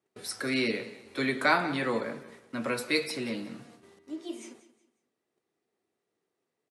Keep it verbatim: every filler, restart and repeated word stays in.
В сквере Туликам Героя на проспекте Ленина.